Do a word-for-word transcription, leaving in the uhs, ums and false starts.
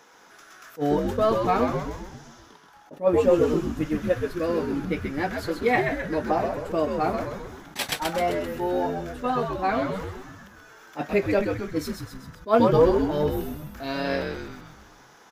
for twelve pounds. I'll probably show the video clip as well of them taking naps. So yeah, not bad for twelve pounds. And then for twelve pounds, I picked up this bundle of uh,